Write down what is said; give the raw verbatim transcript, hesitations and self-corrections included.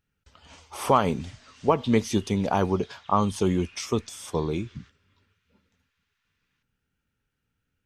Fine. What makes you think I would answer you truthfully?